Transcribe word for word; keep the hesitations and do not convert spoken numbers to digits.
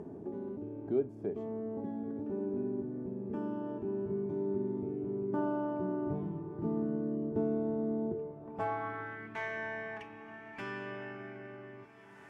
Good fishing.